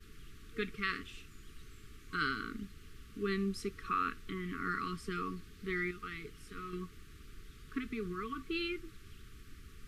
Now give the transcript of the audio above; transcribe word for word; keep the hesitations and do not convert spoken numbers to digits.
good catch. Um, Whimsicott and are also very light, so could it be Whirlipede?